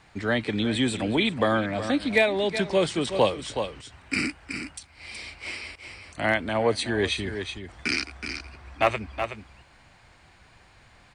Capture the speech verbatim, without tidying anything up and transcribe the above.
drinking. He was using a weed burner, and I think he got a little too close to his clothes. All right, now what's your issue? Nothing, nothing.